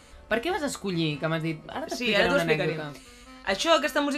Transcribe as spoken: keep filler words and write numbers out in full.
Per què vas escollir, que m'has dit? Ara t'explicaré una anècdota. Això, aquesta música